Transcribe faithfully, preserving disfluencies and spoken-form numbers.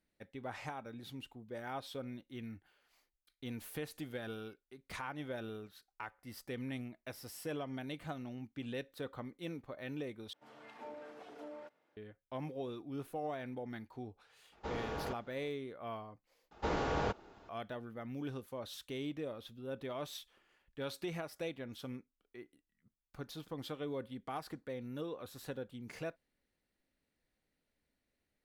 at det var her, der ligesom skulle være sådan en, en festival, karnevalsagtig stemning. Altså selvom man ikke havde nogen billet til at komme ind på anlægget. Øh, område ude foran, hvor man kunne øh, slappe af, og, og der ville være mulighed for at skate og så videre. Det er også det, er også det her stadion, som øh, på et tidspunkt så river de basketbanen ned, og så sætter de en klat